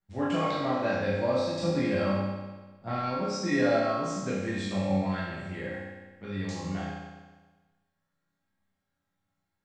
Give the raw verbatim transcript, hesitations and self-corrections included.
We're talking about that. They've lost to Toledo. Uh, what's the uh, what's the divisional alignment here for the Old Met?